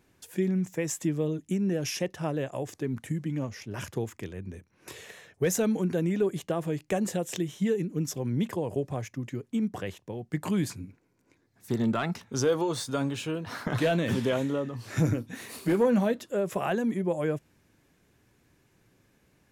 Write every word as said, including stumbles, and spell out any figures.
Filmfestival in der Schetthalle auf dem Tübinger Schlachthofgelände. Wessam und Danilo, ich darf euch ganz herzlich hier in unserem Mikro-Europa-Studio im Brechtbau begrüßen. Vielen Dank. Servus, Dankeschön. Gerne. Für die Einladung. Wir wollen heute äh, vor allem über euer